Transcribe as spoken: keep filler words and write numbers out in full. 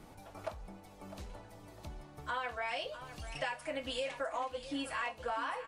Alright, that's gonna be it for all the keys I've got.